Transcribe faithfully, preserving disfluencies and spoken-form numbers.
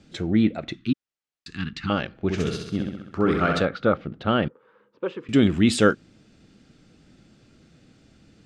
to read up to eight at a time, which was, you know, pretty high-tech stuff for the time, especially if you're doing research.